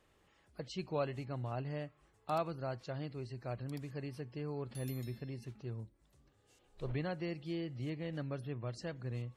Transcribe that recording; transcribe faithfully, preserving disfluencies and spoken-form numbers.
अच्छी क्वालिटी का माल है। आप हज़रात चाहें तो इसे कार्टन में भी खरीद सकते हो और थैली में भी खरीद सकते हो। तो बिना देर किए दिए गए नंबर पे व्हाट्सएप करें